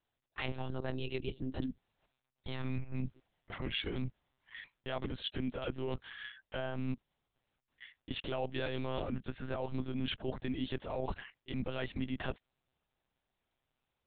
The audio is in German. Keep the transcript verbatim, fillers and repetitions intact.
einfach nur bei mir gewesen bin. Ähm, oh, schön. Ja, aber das stimmt, also, ähm, ich glaube ja immer, und das ist ja auch nur so ein Spruch, den ich jetzt auch im Bereich Meditation